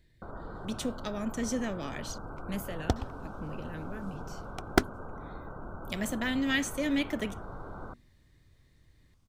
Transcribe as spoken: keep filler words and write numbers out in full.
birçok avantajı da var. Mesela aklına gelen var mı hiç? Ya mesela ben üniversiteye Amerika'da gittim.